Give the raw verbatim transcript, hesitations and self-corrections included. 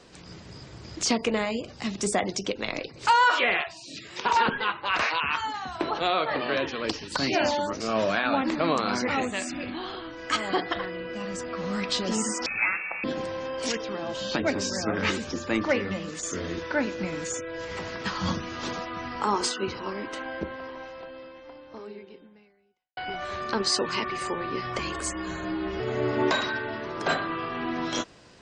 Chuck and I have decided to get married. Oh! Yes! Oh, congratulations. Thanks, Mister Brooks. Oh, Alan, come on. Oh, sweet. Oh, honey, that is gorgeous. We're thrilled. Thanks, Missus Smith. Thank you. Great news. Great. Great news. Oh, sweetheart. Oh, you're getting married. I'm so happy for you. Thanks.